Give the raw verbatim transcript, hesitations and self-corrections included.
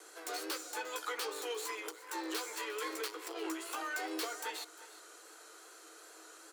Nothing looking all saucy. Young G living in the forties. Bad bitch.